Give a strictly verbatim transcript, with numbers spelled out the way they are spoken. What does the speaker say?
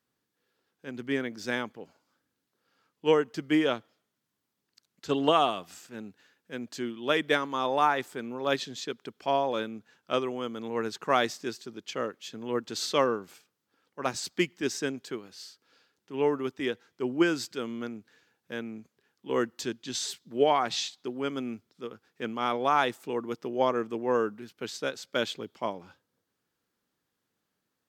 and to be an example. Lord, to be a, to love and, and to lay down my life in relationship to Paula and other women, Lord, as Christ is to the church. And Lord, to serve. Lord, I speak this into us. To Lord, with the, the wisdom and, and Lord, to just wash the women the, in my life, Lord, with the water of the word, especially Paula.